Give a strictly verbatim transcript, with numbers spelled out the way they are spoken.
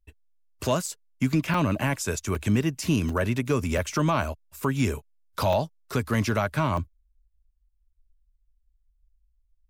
Plus, you can count on access to a committed team ready to go the extra mile for you. Call, click Grainger dot com,